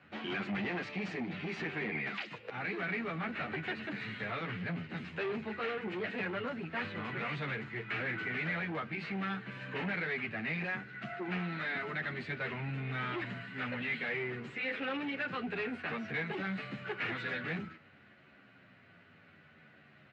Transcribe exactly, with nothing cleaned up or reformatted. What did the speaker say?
Las mañanas Kiss en Kiss F M. Arriba, arriba, Marta, ahorita si te va a dormir. Estoy un poco dormida, pero no lo digas. No, pero vamos a ver, que, a ver, que viene hoy guapísima, con una rebequita negra, una, una camiseta con una, una muñeca ahí. Sí, es una muñeca con trenzas. Con trenzas, ¿no se les ven?